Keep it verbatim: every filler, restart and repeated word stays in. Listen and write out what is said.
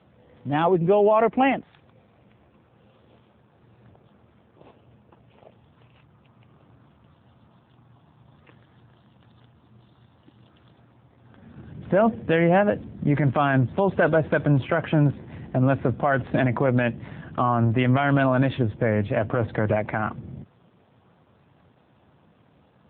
Now we can go water plants. So, there you have it. You can find full step-by-step instructions and lists of parts and equipment on the Environmental Initiatives page at prosco dot com.